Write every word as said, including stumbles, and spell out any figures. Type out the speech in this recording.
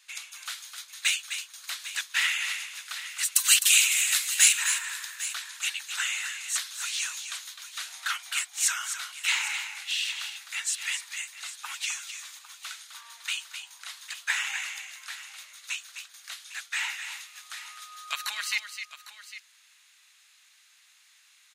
Of course, of course, of course.